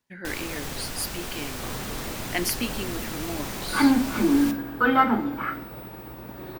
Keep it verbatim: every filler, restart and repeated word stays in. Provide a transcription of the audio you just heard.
to her ears, speaking, and speaking with remorse. 삼 층 올라갑니다.